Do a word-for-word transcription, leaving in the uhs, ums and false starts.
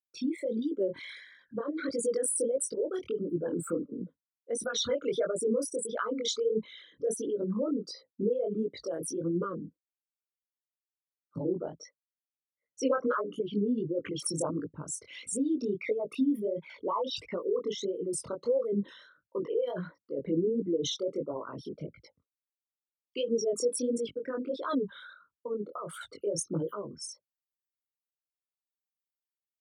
Tiefe Liebe. Wann hatte sie das zuletzt Robert gegenüber empfunden? Es war schrecklich, aber sie musste sich eingestehen, dass sie ihren Hund mehr liebte als ihren Mann. Robert. Sie hatten eigentlich nie wirklich zusammengepasst. Sie, die kreative, leicht chaotische Illustratorin, und er, der penible Städtebauarchitekt. Gegensätze ziehen sich bekanntlich an und oft erst mal aus.